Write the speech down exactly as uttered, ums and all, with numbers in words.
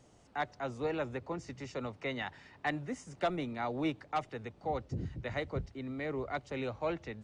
Act as well as the Constitution of Kenya. And this is coming a week after the court, the High Court in Meru, actually halted